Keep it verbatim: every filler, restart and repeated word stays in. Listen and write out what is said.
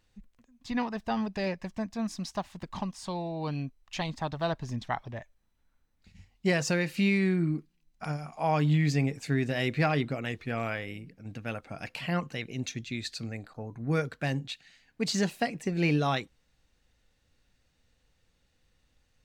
Do you know what they've done with the? They've done some stuff with the console and changed how developers interact with it. Yeah, so if you uh, are using it through the A P I, you've got an A P I and developer account. They've introduced something called Workbench, which is effectively like